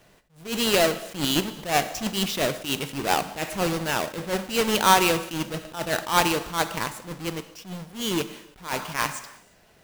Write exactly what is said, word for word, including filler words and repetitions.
video feed, the T V show feed, if you will. That's how you'll know. It won't be in the audio feed with other audio podcasts. It will be in the T V podcast